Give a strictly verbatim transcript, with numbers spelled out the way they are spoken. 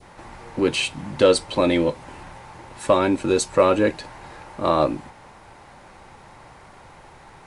which does plenty fine for this project. Um,